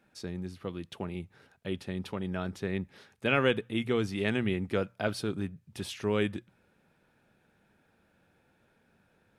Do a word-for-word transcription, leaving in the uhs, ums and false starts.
scene. This is probably twenty eighteen, twenty nineteen. Then I read Ego is the Enemy and got absolutely destroyed